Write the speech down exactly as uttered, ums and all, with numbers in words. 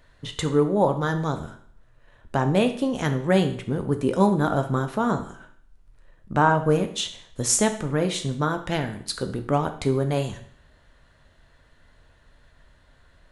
to reward my mother by making an arrangement with the owner of my father, by which the separation of my parents could be brought to an end.